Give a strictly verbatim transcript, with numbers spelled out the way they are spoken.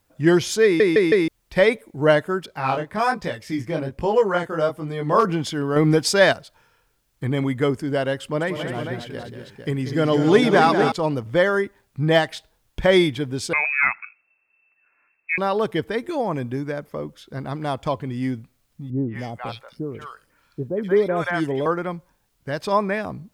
Your C, take records out of context. He's going to pull a record up from the emergency room that says, and then we go through that explanation. explanation. And he's going to leave out what's on the very next page of the. Now, look, if they go on and do that, folks, and I'm now talking to you, you, you not the jury. If they if do it after you've alerted them, that's on them.